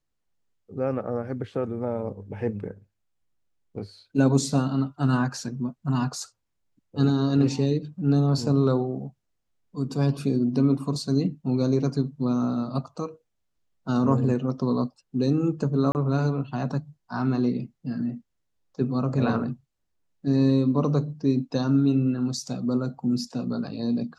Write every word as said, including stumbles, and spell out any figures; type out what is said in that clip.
لا انا انا احب اشتغل اللي انا بحبه يعني. بس لا بص، انا انا عكسك بقى، انا عكسك. انا انا مم. شايف ان انا مثلا مم. لو اتاحت في قدامي الفرصه دي وجالي راتب آه، اكتر، هروح مم. للراتب الاكتر، لان انت في الاول وفي الاخر حياتك عمليه يعني، تبقى راجل اه. عمل. آه، برضك ت- تأمن مستقبلك ومستقبل عيالك.